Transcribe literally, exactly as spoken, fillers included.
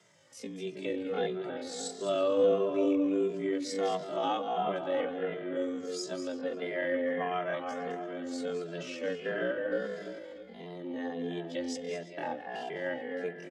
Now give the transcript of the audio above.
So if you can like slowly move yourself up where they remove some of the dairy products, they remove some of the sugar, and then you just get that pure